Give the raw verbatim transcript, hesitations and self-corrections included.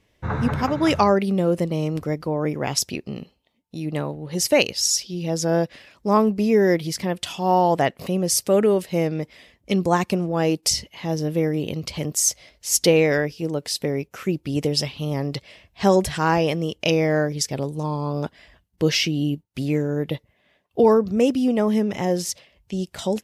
You probably already know the name Grigory Rasputin. You know his face. He has a long beard. He's kind of tall. That famous photo of him in black and white has a very intense stare. He looks very creepy. There's a hand held high in the air. He's got a long, bushy beard. Or maybe you know him as the cult